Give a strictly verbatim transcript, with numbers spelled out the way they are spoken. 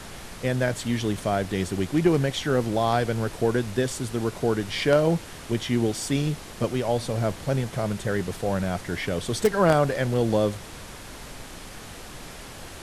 and that's usually five days a week. We do a mixture of live and recorded. This is the recorded show, which you will see, but we also have plenty of commentary before and after show. So stick around, and we'll love